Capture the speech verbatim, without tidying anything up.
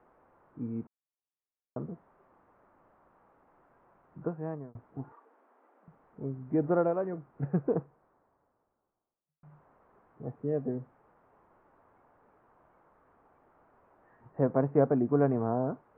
¿Y cuánto? doce años. Uf. diez dólares al año. Imagínate. Se parecía a película animada.